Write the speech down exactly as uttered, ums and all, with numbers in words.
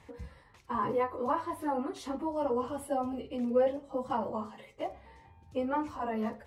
А яг угаахаас өмнө шампугаар угаахаас өмнө энэ вэр хуухаа угаах хэрэгтэй. Энэ маань хараа яг